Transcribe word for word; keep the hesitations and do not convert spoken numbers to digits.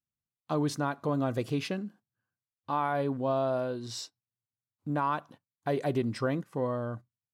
I was not going on vacation. I was not, I, I didn't drink for